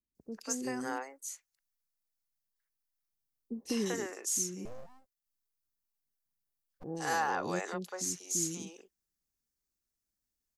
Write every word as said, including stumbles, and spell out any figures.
Pues Pues de una también. vez. Sí. Sí. Ah, Oh, bueno, pues pues sí, sí, sí. sí.